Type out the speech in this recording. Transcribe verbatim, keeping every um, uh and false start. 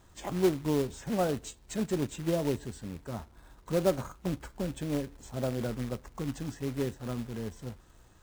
전부 그 생활 전체를 지배하고 있었으니까, 그러다가 가끔 특권층의 사람이라든가 특권층 세계의 사람들에서